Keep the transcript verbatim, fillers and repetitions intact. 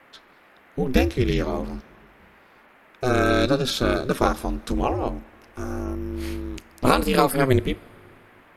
Hoe denken jullie hierover? Uh, dat is uh, de vraag van Tomorrow. Um, we gaan het hierover hebben in de piep.